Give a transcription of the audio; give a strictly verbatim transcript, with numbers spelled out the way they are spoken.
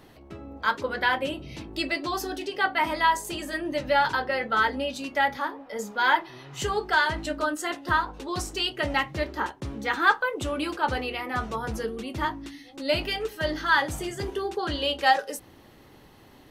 आपको बता दें कि बिग बॉस ओटीटी का पहला सीजन दिव्या अग्रवाल ने जीता था। इस बार शो का जो कॉन्सेप्ट था वो स्टे कनेक्टेड था, जहां पर जोड़ियों का बने रहना बहुत जरूरी था। लेकिन फिलहाल सीजन टू को लेकर